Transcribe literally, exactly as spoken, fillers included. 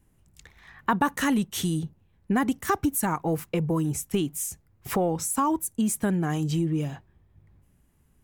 Abakaliki na the capital of Ebonyi State for southeastern Nigeria.